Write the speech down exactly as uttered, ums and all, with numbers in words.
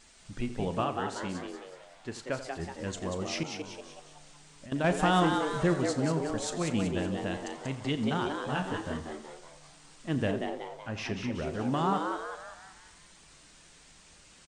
People about her seemed disgusted as well as she. And I found there was no persuading them that I did not laugh at them, and that I should be rather mocked.